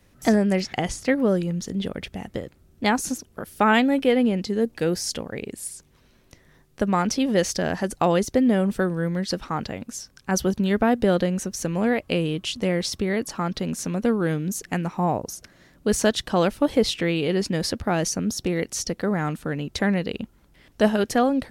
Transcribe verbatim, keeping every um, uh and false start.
And then there's Esther Williams and George Babbitt. Now, since we're finally getting into the ghost stories. The Monte Vista has always been known for rumors of hauntings. As with nearby buildings of similar age, there are spirits haunting some of the rooms and the halls. With such colorful history, it is no surprise some spirits stick around for an eternity. The hotel